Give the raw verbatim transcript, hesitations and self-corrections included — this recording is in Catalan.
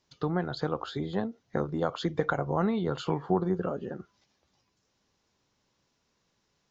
Acostumen a ser l'oxigen, el diòxid de carboni i el sulfur d'hidrogen.